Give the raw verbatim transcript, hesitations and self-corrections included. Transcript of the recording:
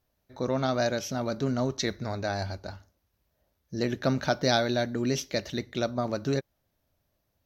Corona વાયરસના વધુ નવ ચેપ નોંધાયા હતા. લીડકમ ખાતે આવેલા ડુલિસ કેથલિક ક્લબમાં વધુ એક